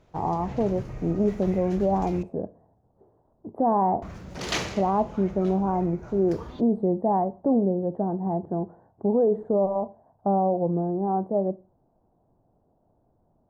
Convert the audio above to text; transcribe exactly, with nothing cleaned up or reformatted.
啊，或者十一分钟这样子。在普拉提中的话，你是一直在动的一个状态中，不会说呃我们要在个